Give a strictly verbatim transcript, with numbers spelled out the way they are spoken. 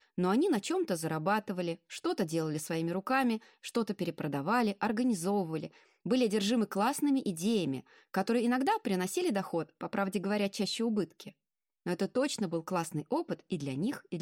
Но они на чем-то зарабатывали, что-то делали своими руками, что-то перепродавали, организовывали, были одержимы классными идеями, которые иногда приносили доход, по правде говоря, чаще убытки. Но это точно был классный опыт и для них, и для